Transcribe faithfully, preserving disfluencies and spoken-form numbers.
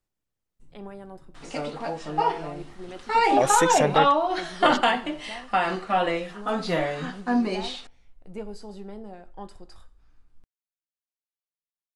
Et moyens d'entreprise. So hi, hi. six hundred. Oh, hi. Hi, I'm Carly. I'm Jerry. I'm Mish. Des ressources humaines, entre autres.